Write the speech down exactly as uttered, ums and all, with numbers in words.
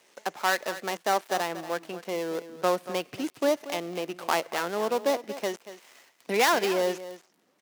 a part of myself that I'm working to both make peace with and maybe quiet down a little bit, because the reality is